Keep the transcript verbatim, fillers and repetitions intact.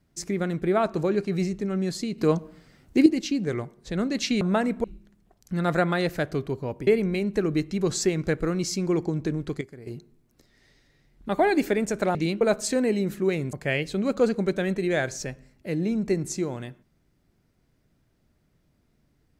scrivano in privato, voglio che visitino il mio sito, devi deciderlo. Se non decidi, manipolare, non avrà mai effetto il tuo copy. Avere in mente l'obiettivo sempre per ogni singolo contenuto che crei. Ma qual è la differenza tra la manipolazione e l'influenza? Ok? Sono due cose completamente diverse. È l'intenzione.